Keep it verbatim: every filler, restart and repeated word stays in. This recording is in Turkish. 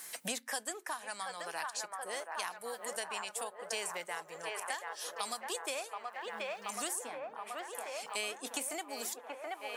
bir kadın kahraman bir kadın olarak kahraman çıktı. Olarak yani bu bu da beni çok cezbeden bir nokta. Ama bir de Lucien. E, ikisini buluş